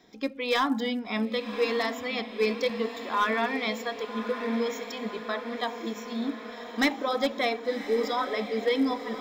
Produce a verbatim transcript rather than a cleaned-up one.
Okay, Priya doing M Tech B L S I at Valtech Doctor R R Nesa Technical University in the Department of E C E. My project title goes on like design of an